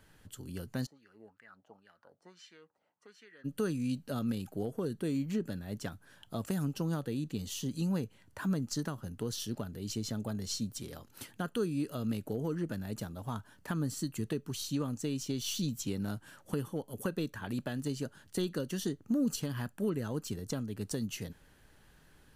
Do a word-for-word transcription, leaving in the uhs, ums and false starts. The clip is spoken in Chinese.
主义，但是有一点非常重要的，这些这些人对于呃美国或者对于日本来讲，呃非常重要的一点是因为他们知道很多使馆的一些相关的细节哦。那对于呃美国或日本来讲的话，他们是绝对不希望这一些细节呢会后会被塔利班这些这个就是目前还不了解的这样的一个政权